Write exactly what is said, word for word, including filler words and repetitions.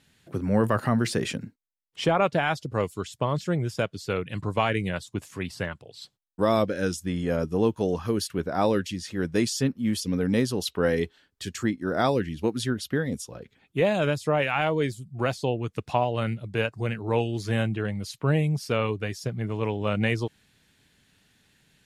with more of our conversation. Shout out to Astepro for sponsoring this episode and providing us with free samples. Rob, as the uh, the local host with allergies here, they sent you some of their nasal spray to treat your allergies. What was your experience like? Yeah, that's right. I always wrestle with the pollen a bit when it rolls in during the spring, so they sent me the little uh, nasal.